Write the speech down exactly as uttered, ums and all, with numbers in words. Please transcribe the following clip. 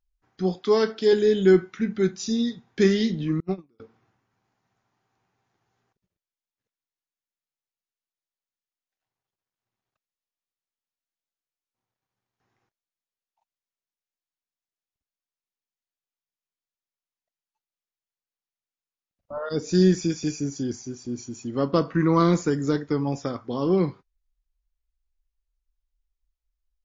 Pour toi, quel est le plus petit pays du monde? Euh, si, si, si, si, si, si, si, si, si. Va pas plus loin, c'est exactement ça. Bravo.